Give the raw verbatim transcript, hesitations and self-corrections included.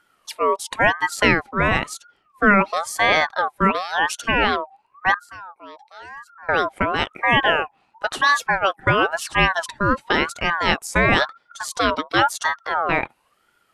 towards toward the southwest, for he said in forty years' time, when some great news grew from that crater, the trees will require the strongest holdfast in that sand to stand against it in there.